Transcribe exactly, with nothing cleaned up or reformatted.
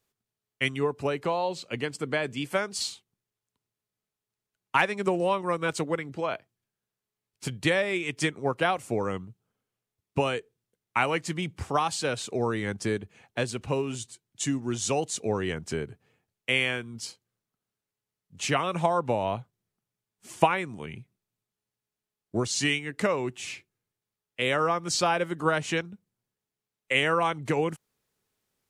and your play calls against a bad defense, I think in the long run that's a winning play. Today it didn't work out for him, but I like to be process-oriented as opposed to results-oriented. And John Harbaugh, finally, we're seeing a coach err on the side of aggression, err on going